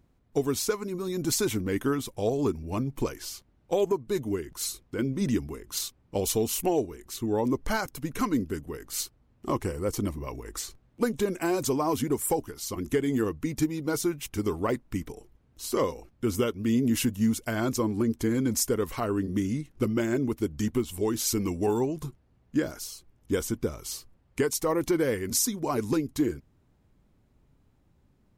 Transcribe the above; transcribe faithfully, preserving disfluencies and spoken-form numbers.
Over seventy million decision makers all in one place. All the big wigs, then medium wigs. Also small wigs who are on the path to becoming big wigs. Okay, that's enough about wigs. LinkedIn Ads allows you to focus on getting your B two B message to the right people. So, does that mean you should use ads on LinkedIn instead of hiring me, the man with the deepest voice in the world? Yes. Yes, it does. Get started today and see why LinkedIn